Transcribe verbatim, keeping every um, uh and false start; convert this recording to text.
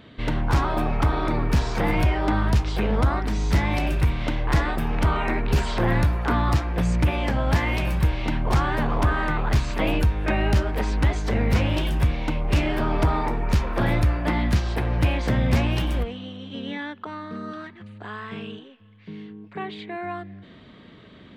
Pressure on